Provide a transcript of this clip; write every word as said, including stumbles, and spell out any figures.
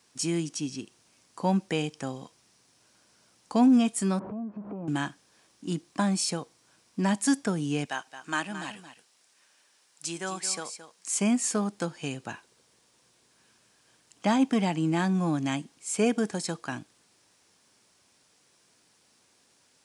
じゅういちじ、金平糖。今月の展示テーマ、一般書、夏といえば〇〇。児童書、戦争と平和。ライブラリ南郷内西部図書館。